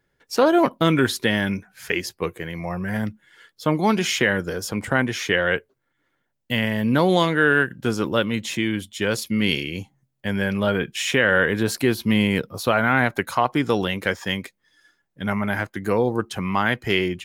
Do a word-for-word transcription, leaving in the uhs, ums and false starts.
So I don't understand Facebook anymore, man. So I'm going to share this. I'm trying to share it. And no longer does it let me choose just me and then let it share. It just gives me, so I now have to copy the link, I think, and I'm going to have to go over to my page